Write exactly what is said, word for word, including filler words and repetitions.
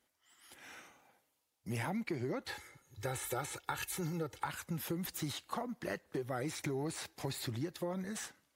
Wir haben gehört, dass das achtzehnhundertachtundfünfzig komplett beweislos postuliert worden ist.